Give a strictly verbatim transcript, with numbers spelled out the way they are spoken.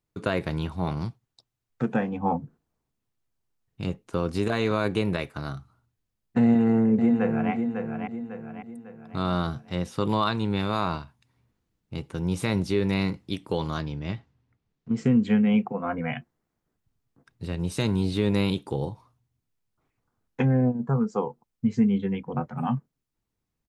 舞台が日本。舞台日本。えっと、時代は現代かな。えー、現代だね。現代だね。現代だね。現代だね。あー、えーそのアニメは、えっと、にせんじゅうねん以降のアニメ。にせんじゅうねん以降のアニメ。じゃあにせんにじゅうねん以降。えー、多分そう。にせんにじゅうねん以降だったかな。